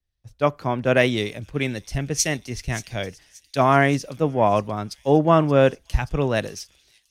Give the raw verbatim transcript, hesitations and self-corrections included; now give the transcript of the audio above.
dot com dot a u and put in the ten percent discount code Diaries of the Wild Ones, all one word, capital letters.